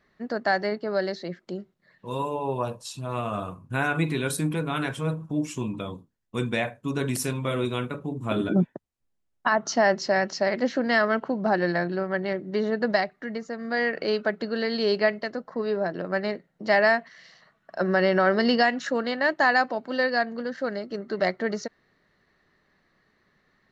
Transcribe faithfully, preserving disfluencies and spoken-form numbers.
তো তাদেরকে বলে সুইফটি। ও আচ্ছা। হ্যাঁ, আমি টেলর সুইফটের গান একসময় খুব শুনতাম। ওই ব্যাক টু দ্য ডিসেম্বর ওই গানটা খুব ভালো লাগে। আচ্ছা আচ্ছা আচ্ছা, এটা শুনে আমার খুব ভালো লাগলো, মানে বিশেষত ব্যাক টু ডিসেম্বর, এই পার্টিকুলারলি এই গানটা তো খুবই ভালো। মানে যারা আহ, মানে নর্মালি গান শোনে না তারা পপুলার গানগুলো শোনে, কিন্তু ব্যাক টু